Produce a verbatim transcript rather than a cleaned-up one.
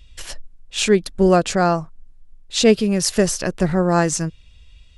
Th! Shrieked Boulatruelle, shaking his fist at the horizon.